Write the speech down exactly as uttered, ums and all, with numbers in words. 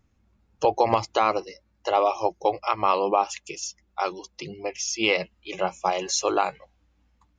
Poco más tarde trabajó con Amado Vázquez, Agustín Mercier y Rafael Solano.